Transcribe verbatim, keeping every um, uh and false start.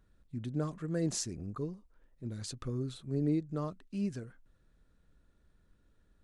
You did not remain single, and I suppose we need not either.